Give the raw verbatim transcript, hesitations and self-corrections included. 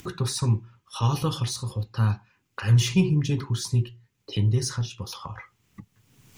тусам хоолой хорсгох утаа гамшигын хэмжээнд хүрснийг тэндээс харж болохоор.